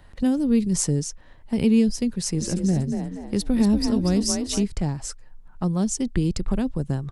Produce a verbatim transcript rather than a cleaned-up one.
To know the weaknesses and idiosyncrasies of men is perhaps a wife's chief task, unless it be to put up with them.